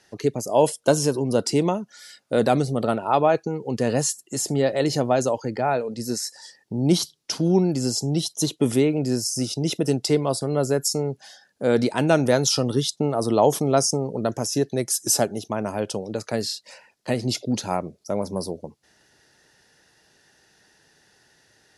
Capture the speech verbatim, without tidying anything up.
okay, pass auf, das ist jetzt unser Thema, äh, da müssen wir dran arbeiten und der Rest ist mir ehrlicherweise auch egal. Und dieses Nicht-Tun, dieses Nicht-sich-bewegen, dieses sich nicht mit den Themen auseinandersetzen, äh, die anderen werden es schon richten, also laufen lassen und dann passiert nichts, ist halt nicht meine Haltung. Und das kann ich, kann ich nicht gut haben, sagen wir es mal so rum.